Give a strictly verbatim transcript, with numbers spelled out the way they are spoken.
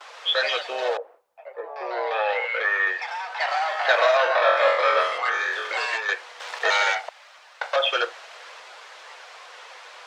Dani estuvo, estuvo eh, cerrado para, para las mujeres. Yo creo que eh, espacio le